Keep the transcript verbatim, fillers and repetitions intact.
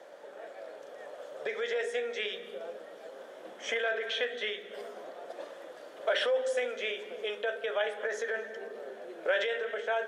दिग्विजय सिंह जी, शीला दीक्षित जी, अशोक सिंह जी, इंटक के vice president, Rajendra Prasad